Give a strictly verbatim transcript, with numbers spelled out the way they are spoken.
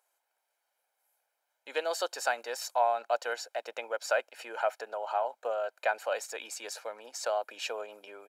You can also design this on Otter's editing website if you have the know-how, but Canva is the easiest for me, so I'll be showing you